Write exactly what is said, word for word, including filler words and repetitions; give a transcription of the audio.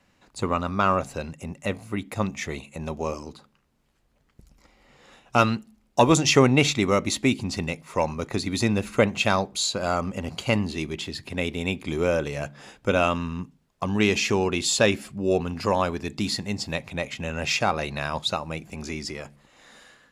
to run a marathon in every country in the world. Um, I wasn't sure initially where I'd be speaking to Nick from because he was in the French Alps um, in a Kenzie, which is a Canadian igloo earlier, but um, I'm reassured he's safe, warm and dry with a decent internet connection in a chalet now, so that'll make things easier.